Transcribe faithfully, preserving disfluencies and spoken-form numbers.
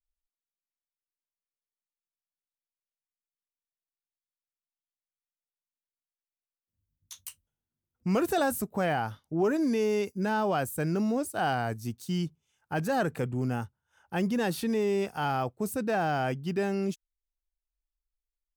Murtala Square wuri ne na wasannin motsa jiki a jihar Kaduna. An gina shi ne a kusa da gidan